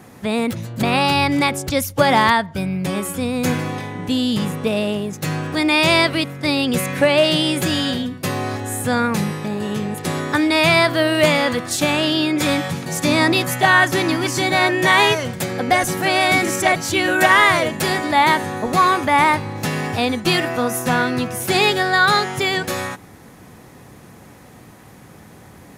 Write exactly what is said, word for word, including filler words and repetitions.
Man, that's just what I've been missing these days, when everything is crazy. Some things are never ever changing. Still need stars when you wish it at night, a best friend to set you right, a good laugh, a warm bath, and a beautiful song you can sing along to.